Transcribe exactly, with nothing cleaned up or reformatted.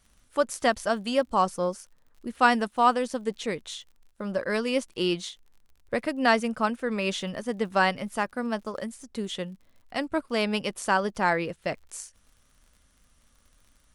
footsteps of the apostles, we find the fathers of the Church, from the earliest age, recognizing confirmation as a divine and sacramental institution and proclaiming its salutary effects.